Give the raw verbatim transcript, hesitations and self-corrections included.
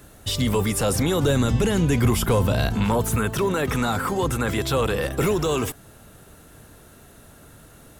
Śliwowica z miodem, brandy gruszkowe. Mocny trunek na chłodne wieczory. Rudolf